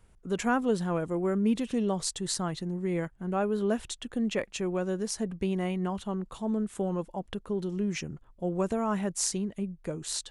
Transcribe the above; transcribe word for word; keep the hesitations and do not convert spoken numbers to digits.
The travellers, however, were immediately lost to sight in the rear, and I was left to conjecture whether this had been a not uncommon form of optical delusion, or whether I had seen a ghost.